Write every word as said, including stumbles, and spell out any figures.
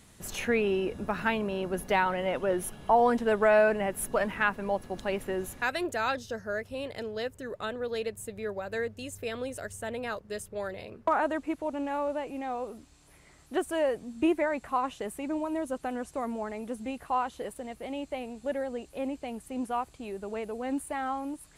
This tree behind me was down and it was all into the road and had split in half in multiple places. Having dodged a hurricane and lived through unrelated severe weather, these families are sending out this warning. For other people to know that, you know, just to be very cautious. Even when there's a thunderstorm warning, just be cautious. And if anything, literally anything seems off to you, the way the wind sounds,